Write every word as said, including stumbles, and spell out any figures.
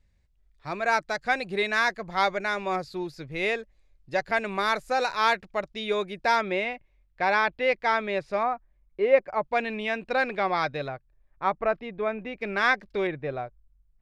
हमरा तखन घृणाक भावना महसूस भेल जखन मार्शल आर्ट प्रतियोगितामे कराटेकामेसँ एक अपन नियन्त्रण गमा देलक आ प्रतिद्वन्द्वीक नाक तोड़ि देलक।